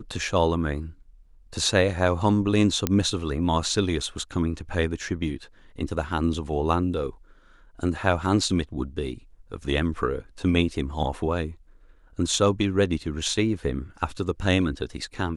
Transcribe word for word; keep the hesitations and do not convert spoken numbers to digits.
to Charlemagne, to say how humbly and submissively Marsilius was coming to pay the tribute into the hands of Orlando, and how handsome it would be of the emperor to meet him halfway, and so be ready to receive him after the payment at his camp.